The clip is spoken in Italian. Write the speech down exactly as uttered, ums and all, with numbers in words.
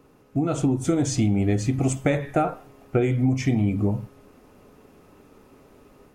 Una soluzione simile si prospetta per il Mocenigo.